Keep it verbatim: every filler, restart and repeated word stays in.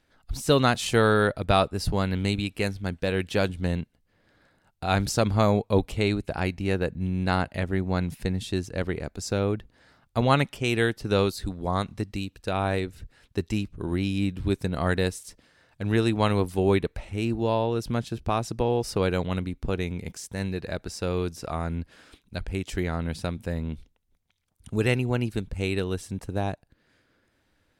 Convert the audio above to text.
I'm still not sure about this one, and maybe against my better judgment, I'm somehow okay with the idea that not everyone finishes every episode. I want to cater to those who want the deep dive, the deep read with an artist, and really want to avoid a paywall as much as possible, so I don't want to be putting extended episodes on a Patreon or something. Would anyone even pay to listen to that?